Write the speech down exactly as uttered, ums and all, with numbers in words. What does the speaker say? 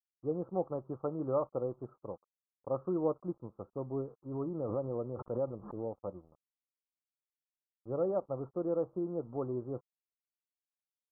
Я не смог найти фамилию автора этих строк. Прошу его откликнуться, чтобы его имя заняло место рядом с его алфавитом. Вероятно, в истории России нет более известных